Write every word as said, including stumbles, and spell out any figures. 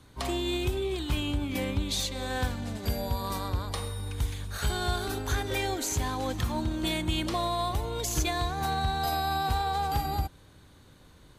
童年的梦想。